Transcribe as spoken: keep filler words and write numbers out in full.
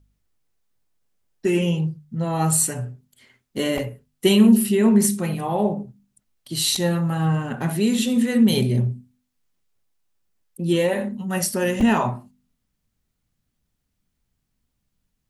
Tem, nossa, é, tem um filme espanhol que chama A Virgem Vermelha e é uma história real.